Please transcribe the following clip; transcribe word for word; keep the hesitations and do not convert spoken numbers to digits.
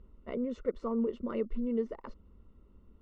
manuscripts on which my opinion is asked.